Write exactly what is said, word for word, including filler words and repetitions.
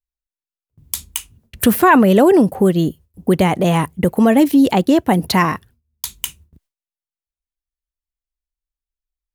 Tufa mai launin kore guda ɗaya da kuma rabi a gefenta.